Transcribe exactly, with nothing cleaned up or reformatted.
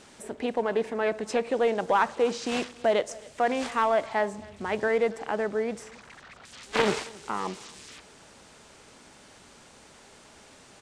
So people may be familiar particularly in the black-faced sheep, but it's funny how it has migrated to other breeds. Um,